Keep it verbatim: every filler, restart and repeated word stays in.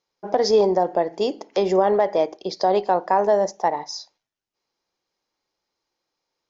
L'actual president del partit és Joan Batet, històric alcalde d'Estaràs.